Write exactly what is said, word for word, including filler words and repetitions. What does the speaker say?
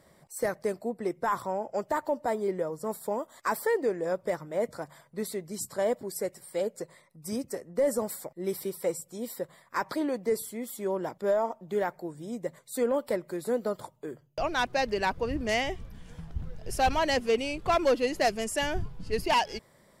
Certains couples et parents ont accompagné leurs enfants afin de leur permettre de se distraire pour cette fête dite des enfants. L'effet festif a pris le dessus sur la peur de la Covid, selon quelques-uns d'entre eux. On a peur de la Covid, mais seulement on est venu, comme aujourd'hui c'est vingt-cinq, je suis à...